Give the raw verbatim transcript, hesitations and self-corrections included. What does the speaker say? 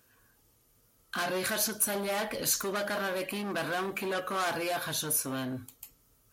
Harri-jasotzaileak esku bakarrarekin berrehun kiloko harria jaso zuen.